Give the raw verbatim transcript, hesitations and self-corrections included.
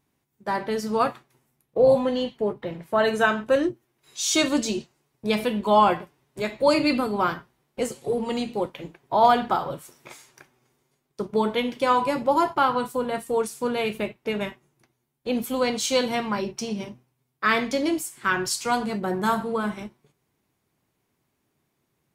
that is what? Omnipotent. For example, Shivji या फिर God या कोई भी भगवान is omnipotent, all powerful. तो potent क्या हो गया? बहुत powerful है, forceful है, effective है, influential है, mighty है. Antonyms, hamstrung है, बंधा हुआ है.